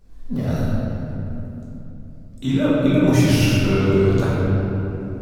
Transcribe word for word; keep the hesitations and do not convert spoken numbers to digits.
Nie. Ile, ile musisz... Yy, tak...